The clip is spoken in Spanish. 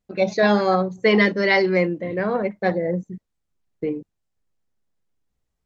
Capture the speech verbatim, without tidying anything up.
que yo sé naturalmente, ¿no? Esto que decís. Sí.